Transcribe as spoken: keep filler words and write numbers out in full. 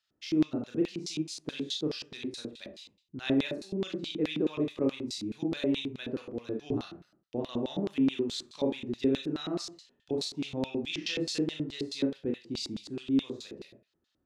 Šiutnat dvě tisíce tři sto štyridsať päť. Najviac úmrtí evidovali v provincii Hubei v metropole Wuhan. Ponovom vírus COVID devätnásť postihol vyše sedemdesiatpäť tisíc ľudí vo svete.